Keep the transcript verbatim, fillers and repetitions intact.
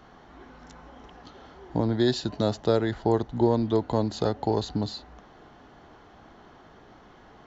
он весит на старый форд гондо конца космос